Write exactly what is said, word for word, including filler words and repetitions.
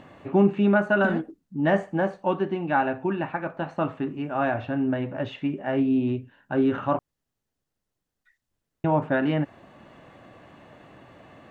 يكون في مثلا تمام. ناس ناس اوديتنج على كل حاجه بتحصل في الاي اي عشان ما يبقاش فيه اي اي خرق. هو فعليا